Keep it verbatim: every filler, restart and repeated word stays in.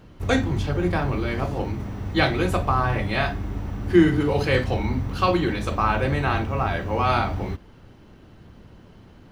เอ้ยผมใช้บริการหมดเลยครับผมอย่างเรื่องสปาอย่างเงี้ยคือคือโอเคผมเข้าไปอยู่ในสปาได้ไม่นานเท่าไหร่เพราะว่าผม